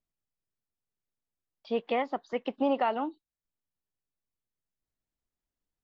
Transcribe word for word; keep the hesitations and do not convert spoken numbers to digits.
ठीक है, सबसे कितनी निकालूं?